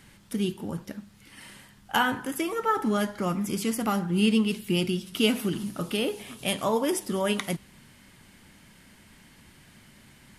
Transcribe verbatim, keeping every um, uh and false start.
three quarter. Um, the thing about word problems is just about reading it very carefully, okay? And always drawing a